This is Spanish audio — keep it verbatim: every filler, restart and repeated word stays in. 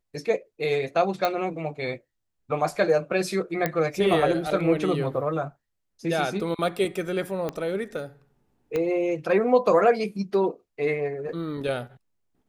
Es que eh, estaba buscando, ¿no? Como que lo más calidad-precio y me acordé que a mi Sí, mamá le eh, gustan algo mucho los buenillo. Motorola. Sí, sí, Ya, ¿tu sí. mamá qué, qué teléfono trae ahorita? Eh, trae un Motorola viejito. eh, Mm, ya.